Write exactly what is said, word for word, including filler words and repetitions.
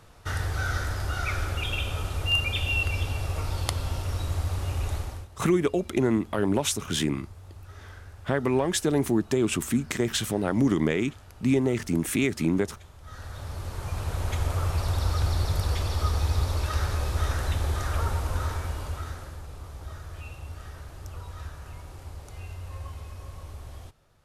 Groeide op in een armlastig gezin. Haar belangstelling voor theosofie kreeg ze van haar moeder mee, die in negentien veertien werd...